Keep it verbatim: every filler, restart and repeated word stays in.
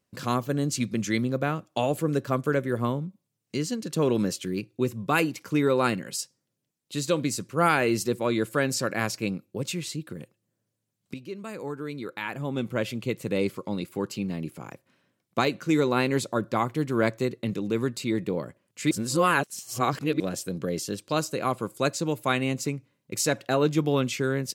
confidence you've been dreaming about, all from the comfort of your home, isn't a total mystery with Byte clear aligners. Just don't be surprised if all your friends start asking, what's your secret? Begin by ordering your at-home impression kit today for only fourteen ninety-five. Byte clear aligners are doctor-directed and delivered to your door. Treatments last less than braces. Plus, they offer flexible financing, accept eligible insurance,